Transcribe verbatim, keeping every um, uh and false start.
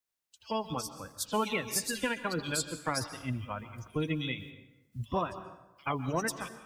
twelve month plan. So again, this is going to come as no surprise to anybody, including me. But I wanted to